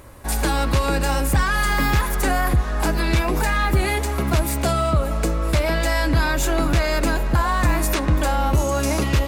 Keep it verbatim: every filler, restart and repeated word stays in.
С тобой до завтра, огнем ходить постой, или наше время растут травой.